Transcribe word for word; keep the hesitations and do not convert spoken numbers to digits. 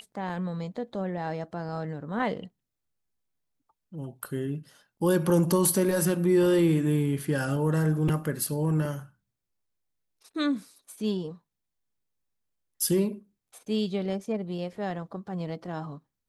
hasta el momento todo lo había pagado normal. Ok. O de pronto a usted le ha servido de, de fiador a alguna persona. Hmm, sí, ¿Sí? sí, yo le serví de fiador a un compañero de trabajo.